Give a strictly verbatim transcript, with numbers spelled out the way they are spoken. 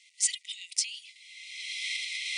Was it a party?